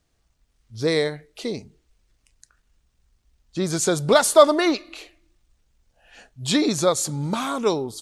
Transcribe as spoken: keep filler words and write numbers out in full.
their king. Jesus says, blessed are the meek. Jesus models